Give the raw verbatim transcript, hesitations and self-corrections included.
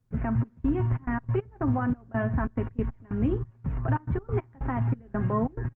កម្ពុជាថាពីរង្វាន់ Nobel សន្តិភាពឆ្នាំនេះផ្ដល់ជូនអ្នកកសែតជាលើកដំបូង